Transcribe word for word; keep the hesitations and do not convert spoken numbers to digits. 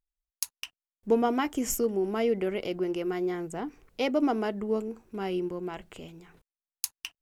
Boma ma Kisumu ma yudore e gwenge ma Nyanza, e boma maduong' ma yimbo mar Kenya.